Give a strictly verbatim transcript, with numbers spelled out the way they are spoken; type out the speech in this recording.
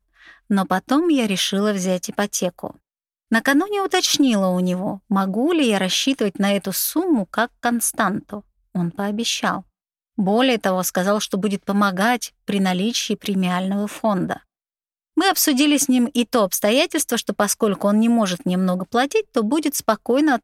Но потом я решила взять ипотеку. Накануне уточнила у него, могу ли я рассчитывать на эту сумму как константу. Он пообещал. Более того, сказал, что будет помогать при наличии премиального фонда. Мы обсудили с ним и то обстоятельство, что поскольку он не может мне много платить, то будет спокойно